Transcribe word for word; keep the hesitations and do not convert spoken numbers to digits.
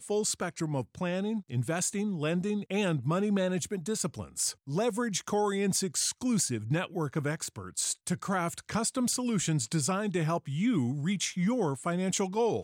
full spectrum of planning, investing, lending, and money management disciplines. Leverage Corient's exclusive network of experts to craft custom solutions designed to help you reach your financial goals.